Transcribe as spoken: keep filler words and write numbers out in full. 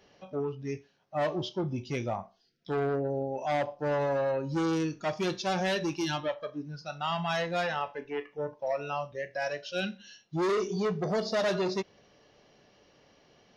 Post दे आ, उसको दिखेगा। तो आप ये काफी अच्छा है। देखिए यहाँ पे आपका बिजनेस का नाम आएगा, यहाँ पे gate code, call now, gate direction, ये ये बहुत सारा जैसे